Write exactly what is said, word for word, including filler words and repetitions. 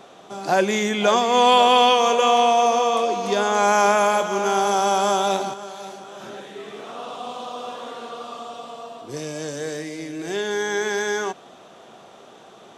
علی لالا یبنا